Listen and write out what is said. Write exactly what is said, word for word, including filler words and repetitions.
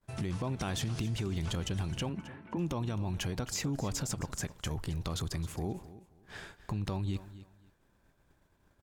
聯邦大選點票仍在進行中，工黨有望取得超過七十六席組建多數政府。工黨以